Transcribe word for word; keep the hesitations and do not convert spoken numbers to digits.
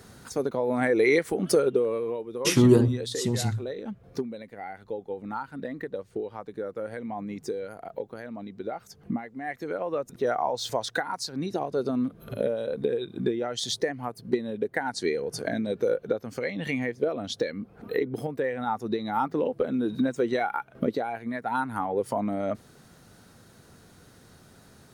Wat ik al een hele eer vond uh, door Robert Roosje, die uh, zeven jaar geleden. Toen ben ik er eigenlijk ook over na gaan denken. Daarvoor had ik dat uh, helemaal niet, uh, ook helemaal niet bedacht. Maar ik merkte wel dat je als vast kaatser niet altijd een, uh, de, de juiste stem had binnen de kaatswereld. En het, uh, dat een vereniging heeft wel een stem. Ik begon tegen een aantal dingen aan te lopen. En uh, net wat je, wat je eigenlijk net aanhaalde van... Uh,